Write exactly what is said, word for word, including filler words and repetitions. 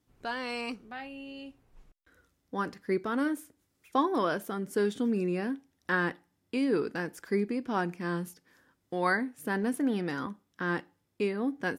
Bye. Bye. Want to creep on us? Follow us on social media at Ew, That's Creepy Podcast, or send us an email at Ew, That's